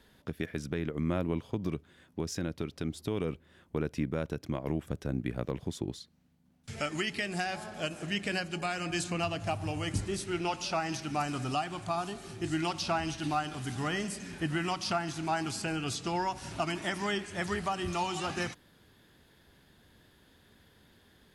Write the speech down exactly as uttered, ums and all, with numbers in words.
في حزبي العمال والخضر وسيناتور تيم ستورر، والتي باتت معروفة بهذا الخصوص. Uh, we can have uh, we can have debate on this for another couple of weeks. This will not change the mind of the Labor Party. It will not change the mind of the Greens. It will not change the mind of Senator Storer. I mean, every everybody knows that they're